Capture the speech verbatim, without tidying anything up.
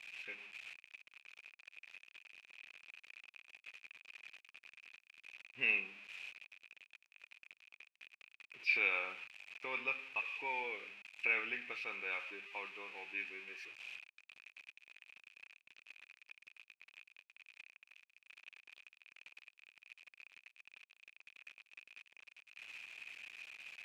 Good. हम्म अच्छा, तो मतलब आपको ट्रैवलिंग पसंद है, आपकी आउटडोर हॉबीज में से?